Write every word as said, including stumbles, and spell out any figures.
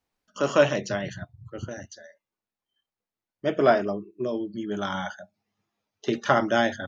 ค่อยๆหายใจครับค่อยๆหายใจไม่เป็นไรเราเรามีเวลาครับเทคไทม์ได้ครับ